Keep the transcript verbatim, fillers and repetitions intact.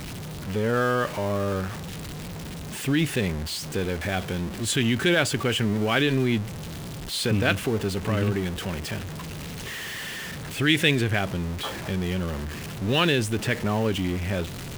there are three things that have happened. So you could ask the question, why didn't we set mm-hmm. that forth as a priority mm-hmm. in twenty ten? Three things have happened in the interim. One is the technology has